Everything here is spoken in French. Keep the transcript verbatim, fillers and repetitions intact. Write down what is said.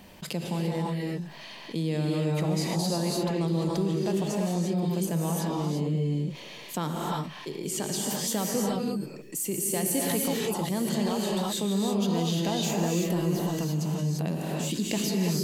qu'apprend à l'élève. Et euh, en l'occurrence, en soirée autour d'un moto, j'ai pas forcément envie qu'on fasse la morale sur les... Enfin, et ça, je trouve que c'est un peu... C'est, c'est assez fréquent, c'est rien de très grave. Sur le moment, je réagis pas, je suis là, oui, t'as raison, t'as raison, t'as raison. Je suis hyper soumise.